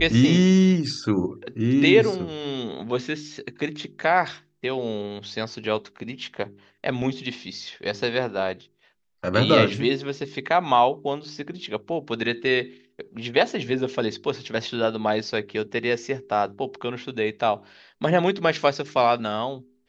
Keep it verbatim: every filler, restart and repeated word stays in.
Porque assim, Isso, ter isso. um. Você se- criticar, ter um senso de autocrítica é muito difícil. Essa é a verdade. É E às verdade. vezes você fica mal quando se critica. Pô, poderia ter. Diversas vezes eu falei assim, pô, se eu tivesse estudado mais isso aqui, eu teria acertado. Pô, porque eu não estudei e tal. Mas não é muito mais fácil eu falar, não.